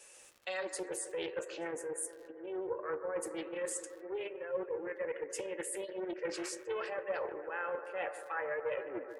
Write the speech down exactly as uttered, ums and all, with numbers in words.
and to the state of Kansas. You are going to be missed. We know that we're going to continue to see you because you still have that wildcat fire that you